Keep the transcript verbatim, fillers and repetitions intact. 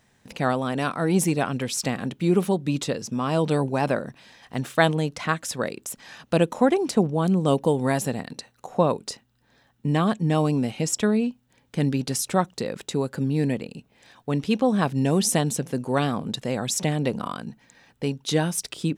North Carolina are easy to understand. Beautiful beaches, milder weather, and friendly tax rates. But according to one local resident, quote, not knowing the history can be destructive to a community. When people have no sense of the ground they are standing on, they just keep